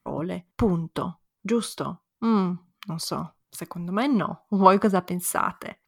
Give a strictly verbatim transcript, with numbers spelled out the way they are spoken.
parole, punto, giusto? Mm, non so, secondo me no. Voi cosa pensate?